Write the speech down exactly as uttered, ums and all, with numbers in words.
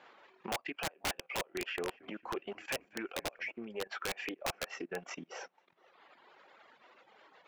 Multiplied by the plot ratio, you could in fact build about three million square feet of residencies.